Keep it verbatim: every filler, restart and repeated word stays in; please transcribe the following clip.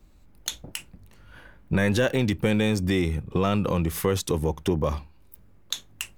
Niger Independence Day land on the first of October.